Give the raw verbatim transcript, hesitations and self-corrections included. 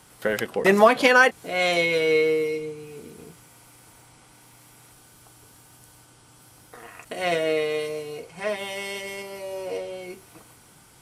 Perfect quarter. Then why can't I? Hey. Hey. Hey.